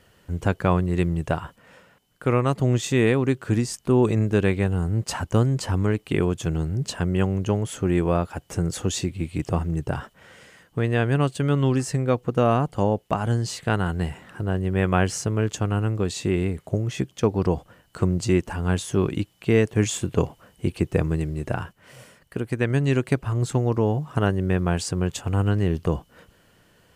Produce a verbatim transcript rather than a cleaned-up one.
안타까운 일입니다. 그러나 동시에 우리 그리스도인들에게는 자던 잠을 깨워주는 잠영종 수리와 같은 소식이기도 합니다. 왜냐하면 어쩌면 우리 생각보다 더 빠른 시간 안에 하나님의 말씀을 전하는 것이 공식적으로 금지당할 수 있게 될 수도 있기 때문입니다. 그렇게 되면 이렇게 방송으로 하나님의 말씀을 전하는 일도